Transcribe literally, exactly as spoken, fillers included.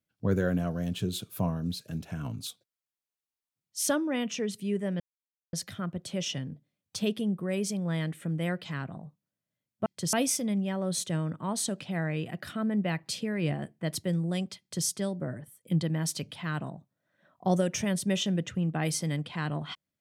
where there are now ranches, farms, and towns. Some ranchers view them as competition, taking grazing land from their cattle. But bison in Yellowstone also carry a common bacteria that's been linked to stillbirth in domestic cattle, although transmission between bison and cattle